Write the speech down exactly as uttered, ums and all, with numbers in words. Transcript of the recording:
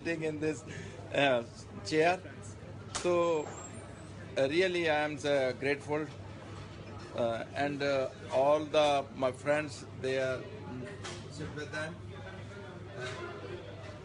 in this uh, chair. So uh, really I am uh, grateful, uh, and uh, all the my friends, they are sit with them. Uh,